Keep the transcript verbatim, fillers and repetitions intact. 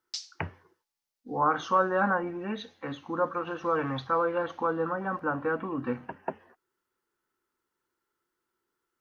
Oarsoaldean, adibidez, eskura prozesuaren eztabaida eskualde mailan planteatu dute.